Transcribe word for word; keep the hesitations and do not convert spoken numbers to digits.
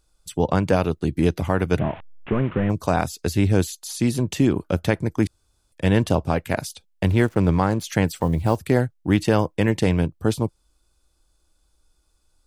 will undoubtedly be at the heart of it all. Join Graham Class as he hosts Season two of Technically, an Intel podcast, and hear from the minds transforming healthcare, retail, entertainment, personal